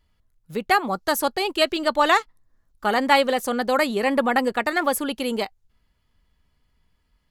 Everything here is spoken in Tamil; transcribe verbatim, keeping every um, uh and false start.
விட்டா மொத்த சொத்தையும் கேப்பீங்க போல. கலந்தாய்வுல சொன்னதோட இரண்டு மடங்கு கட்டணம் வசூலிக்கிறீங்க.